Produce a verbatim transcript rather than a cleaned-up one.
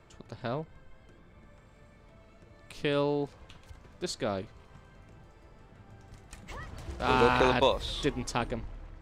What the hell? Kill this guy. Ah, kill the boss. Didn't tag him.